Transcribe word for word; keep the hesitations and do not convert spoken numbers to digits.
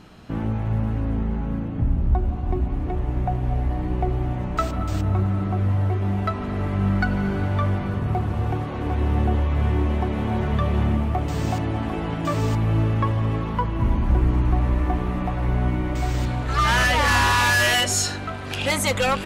Hi guys! This is your girl.